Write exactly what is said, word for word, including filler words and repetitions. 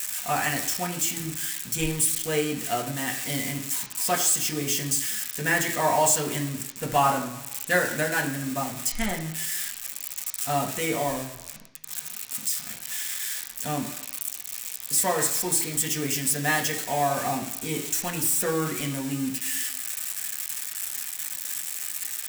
uh, and at twenty-two games played uh, the ma in, in clutch situations. The Magic are also in the bottom. They're they're not even in the bottom ten. Uh, they are. Um, as far as close game situations, the Magic are um, twenty-third in the league.